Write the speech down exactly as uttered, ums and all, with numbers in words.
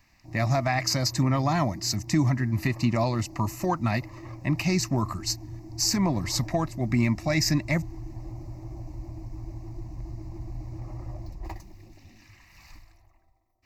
They'll have access to an allowance of two hundred fifty dollars per fortnight and caseworkers. Similar supports will be in place in every...